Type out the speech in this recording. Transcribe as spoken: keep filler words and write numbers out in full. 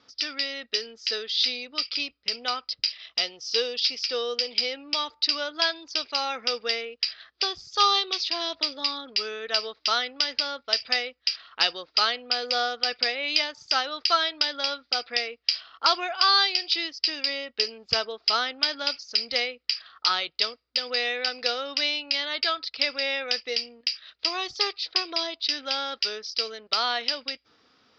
a ribbon so she will keep him not. And so she's stolen him off to a land so far away. Thus I must travel onward, I will find my love, I pray. I will find my love, I pray, yes, I will find my love, I pray. I'll wear iron shoes to ribbons, I will find my love someday. I don't know where I'm going, and I don't care where I've been, for I search for my true lover, stolen by a witch.